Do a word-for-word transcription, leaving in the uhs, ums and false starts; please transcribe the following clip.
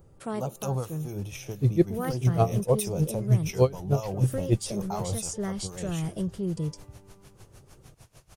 Private Leftover bathroom. Food should be refrigerated to a temperature below within two hours of preparation. Free dishwasher slash dryer included.